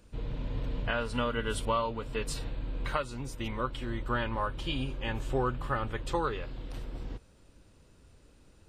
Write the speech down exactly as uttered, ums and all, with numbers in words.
As noted as well with its cousins, the Mercury Grand Marquis and Ford Crown Victoria.